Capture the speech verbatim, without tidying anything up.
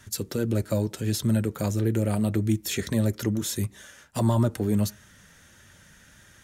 co to je blackout, že jsme nedokázali do rána dobít všechny elektrobusy a máme povinnost